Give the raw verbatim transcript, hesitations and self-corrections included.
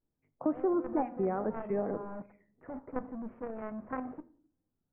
Koşulu sevgiye alışıyoruz. Çok kötü bir şey yani. Sanki